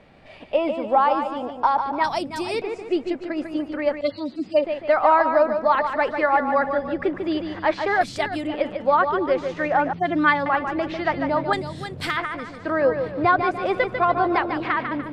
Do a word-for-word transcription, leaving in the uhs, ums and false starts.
is rising up. Now, I did speak to Precinct three officials to say there are roadblocks right here on Moorfield. You can see a sheriff's deputy is blocking this street on Seven Mile Line to make sure that no one passes through. Now, this is a problem that we have been